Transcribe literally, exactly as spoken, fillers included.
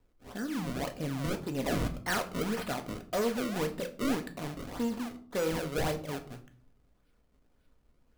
Somewhat and looking it up out in the top over with the ink on the C D fair wide open.